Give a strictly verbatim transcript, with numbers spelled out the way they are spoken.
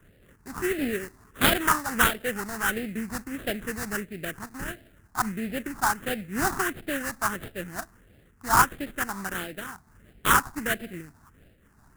इसीलिए हर मंगलवार को होने वाली बीजेपी संसदीय दल की बैठक में अब बीजेपी सांसद ये सोचते हुए पहुंचते हैं कि आज किसका नंबर आएगा, आज की बैठक में